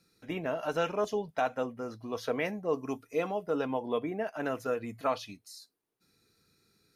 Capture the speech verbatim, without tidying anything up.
L'hemoglobina és el resultat del desglossament del grup hemo de l'hemoglobina en els eritròcits.